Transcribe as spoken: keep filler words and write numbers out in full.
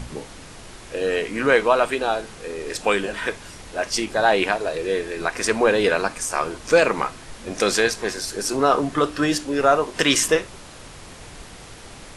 Eh, y luego a la final, eh, spoiler, la chica, la hija, la, la que se muere y era la que estaba enferma. Entonces pues es, es una, un plot twist muy raro, triste,